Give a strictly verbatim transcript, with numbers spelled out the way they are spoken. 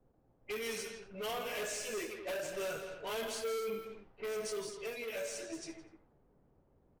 It is non-acidic, as the limestone cancels any acidity.